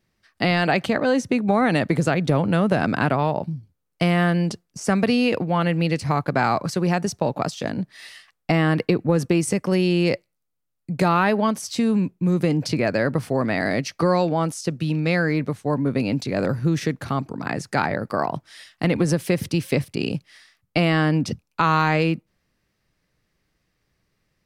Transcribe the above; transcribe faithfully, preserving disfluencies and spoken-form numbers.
And I can't really speak more on it because I don't know them at all. And somebody wanted me to talk about, so we had this poll question, and it was basically, guy wants to move in together before marriage. Girl wants to be married before moving in together. Who should compromise, guy or girl? And it was a fifty-fifty. And I